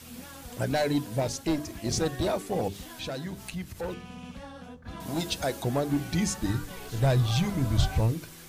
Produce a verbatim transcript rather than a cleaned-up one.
And I read verse eight. He said, therefore shall you keep all which I command you this day, that you may be strong